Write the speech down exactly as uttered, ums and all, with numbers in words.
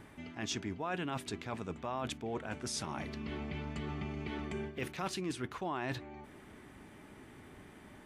and should be wide enough to cover the barge board at the side. If cutting is required,